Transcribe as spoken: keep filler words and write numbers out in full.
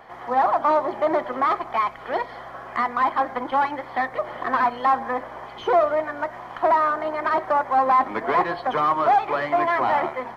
Well, I've always been a dramatic actress, and my husband joined the circus, and I love the children and the clowning, and I thought, well, that's... And the greatest the drama is playing the clown.